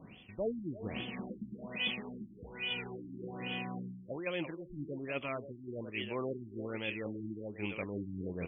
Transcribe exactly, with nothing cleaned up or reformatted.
Avui a l'entrevista un candidat a la Comunitat de Bono, el Govern Mediambiental de l'Ajuntament de